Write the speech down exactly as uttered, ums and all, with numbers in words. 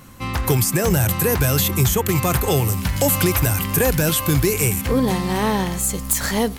Kom snel naar Très Belge in Shoppingpark Olen of klik naar très belge punt be. Oeh la la, c'est très